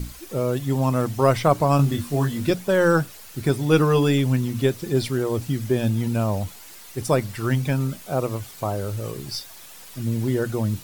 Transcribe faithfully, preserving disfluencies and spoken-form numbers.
uh, you want to brush up on before you get there, because literally when you get to Israel, if you've been, you know, it's like drinking out of a fire hose. I mean, we are going